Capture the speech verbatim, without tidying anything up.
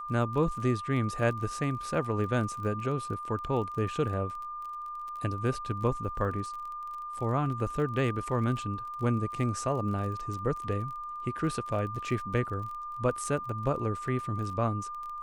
Now both these dreams had the same several events that Joseph foretold they should have, and this to both the parties. For on the third day before mentioned, when the king solemnized his birthday, he crucified the chief baker, but set the butler free from his bonds,